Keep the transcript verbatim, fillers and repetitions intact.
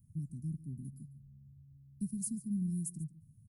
matador público. Ejerció como maestro,